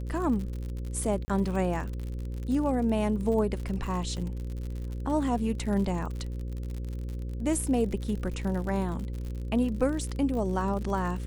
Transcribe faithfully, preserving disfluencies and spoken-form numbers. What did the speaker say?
"Come," said Andrea. "You are a man void of compassion. I'll have you turned out." This made the keeper turn around, and he burst into a loud laugh